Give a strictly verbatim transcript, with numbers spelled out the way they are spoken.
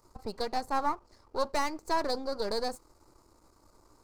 फिकट असावा व पॅन्टचा रंग गडद असावा।